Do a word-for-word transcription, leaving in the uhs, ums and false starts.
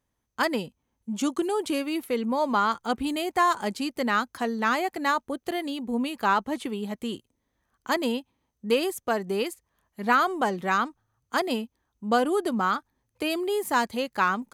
અને જુગનૂ જેવી ફિલ્મોમાં અભિનેતા અજિતના ખલનાયકના પુત્રની ભૂમિકા ભજવી હતી અને દેસ પરદેસ, રામ બલરામ અને બરૂદમાં તેમની સાથે કામ